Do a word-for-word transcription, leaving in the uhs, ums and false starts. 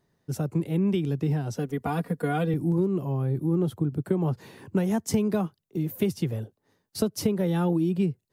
Altså den anden del af det her, altså at vi bare kan gøre det uden, og, øh, uden at skulle bekymre os. Når jeg tænker øh, festival, så tænker jeg jo ikke